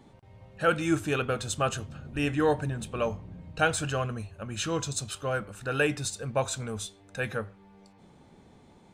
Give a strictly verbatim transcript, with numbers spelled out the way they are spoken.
How do you feel about this matchup? Leave your opinions below. Thanks for joining me, and be sure to subscribe for the latest in boxing news. Take care.